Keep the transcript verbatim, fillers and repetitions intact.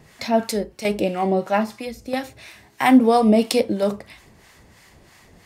how to take a normal glass P S D F and, well, make it look